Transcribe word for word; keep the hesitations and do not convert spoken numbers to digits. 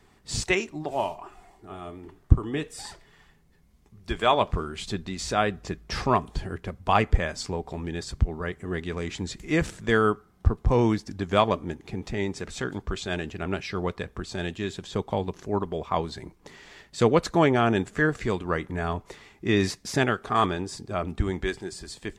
State law um, permits developers to decide to trump or to bypass local municipal re- regulations if their proposed development contains a certain percentage, and I'm not sure what that percentage is, of so-called affordable housing. So what's going on in Fairfield right now is Center Commons, um, doing business as